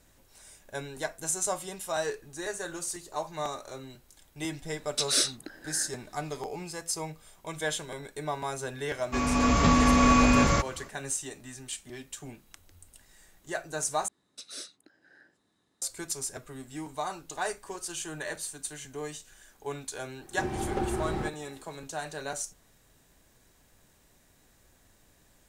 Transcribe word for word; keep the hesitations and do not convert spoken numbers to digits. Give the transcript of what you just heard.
Ähm, ja, das ist auf jeden Fall sehr, sehr lustig, auch mal ähm, neben Paper-Toast ein bisschen andere Umsetzung. Und wer schon immer mal seinen Lehrer mit äh, wollte, kann es hier in diesem Spiel tun. Ja, das war's. Das kürzeres App-Review waren drei kurze, schöne Apps für zwischendurch. Und ähm, ja, ich würde mich freuen, wenn ihr einen Kommentar hinterlasst.